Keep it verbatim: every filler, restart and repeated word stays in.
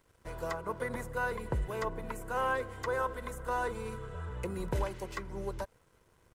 Gone up in the sky, way up in the sky, way up in the sky. Any boy touch the road.